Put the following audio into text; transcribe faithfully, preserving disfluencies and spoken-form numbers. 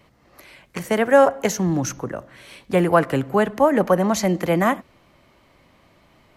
El cerebro es un músculo y al igual que el cuerpo lo podemos entrenar